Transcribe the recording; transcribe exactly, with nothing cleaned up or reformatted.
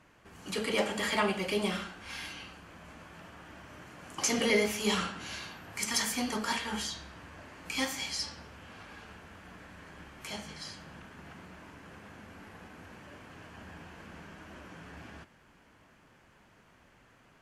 Yo quería proteger a mi pequeña. Siempre le decía, ¿qué estás haciendo, Carlos? ¿Qué haces? ¿Qué haces?